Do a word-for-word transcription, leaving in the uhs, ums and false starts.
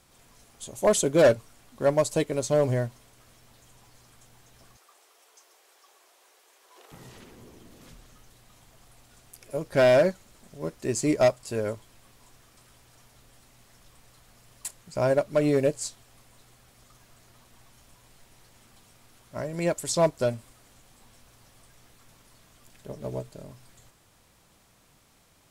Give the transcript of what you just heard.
So far so good. Grandma's taking us home here. Okay, what is he up to? He's eyeing up my units. Eyeing me up for something. Don't know what though.